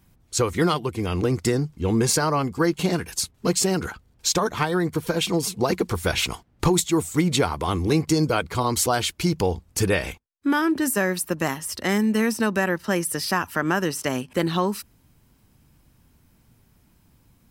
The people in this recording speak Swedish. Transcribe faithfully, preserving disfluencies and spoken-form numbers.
So if you're not looking on LinkedIn, you'll miss out on great candidates like Sandra. Start hiring professionals like a professional. Post your free job on linkedin dot com slash people today. Mom deserves the best, and there's no better place to shop for Mother's Day than Whole